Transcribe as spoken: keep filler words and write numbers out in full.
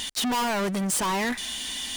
Tomorrow then, sire.